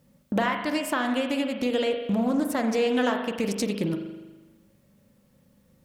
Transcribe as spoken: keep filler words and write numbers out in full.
Battery സാങ്കേതിക വിദ്യകളെ മൂന്ന് സഞ്ചയങ്ങളാക്കി തിരിച്ചിരിക്കുന്നു.